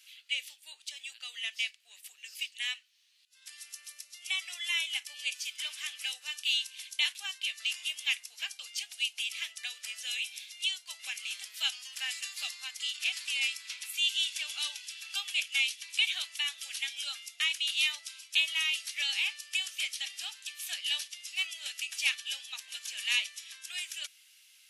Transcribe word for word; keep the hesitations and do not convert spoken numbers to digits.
để phục vụ cho nhu cầu làm đẹp của phụ nữ Việt Nam. Nanolight là công nghệ triệt lông hàng đầu Hoa Kỳ, đã qua kiểm định nghiêm ngặt của các tổ chức uy tín hàng đầu thế giới như Cục Quản lý Thực phẩm và Dược phẩm Hoa Kỳ F D A, C E châu Âu. Công nghệ này kết hợp ba nguồn năng lượng I B L, Eli, R F tiêu diệt tận gốc những sợi lông, ngăn ngừa tình trạng lông mọc ngược trở lại, nuôi dưỡng